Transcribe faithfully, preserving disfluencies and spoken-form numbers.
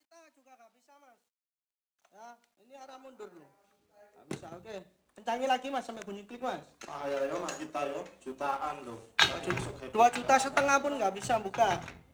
Kita juga nggak bisa, Mas. Ya, ini arah mundur loh. Nggak bisa, oke. Okay. Kencangi lagi, Mas, sampai bunyi klik, Mas. Ah, ya, ya, Mas, kita yo jutaan loh. Dua juta setengah pun nggak bisa buka.